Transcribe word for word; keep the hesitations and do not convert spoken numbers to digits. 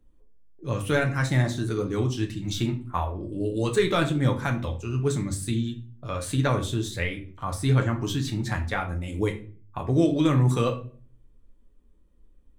呃，虽然它现在是这个留职停薪，好，我我这一段是没有看懂，就是为什么 C 呃 C 到底是谁啊 ？C 好像不是请产假的那一位，好，不过无论如何。